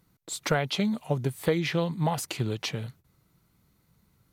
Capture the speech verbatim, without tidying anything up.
Stretching of the facial musculature.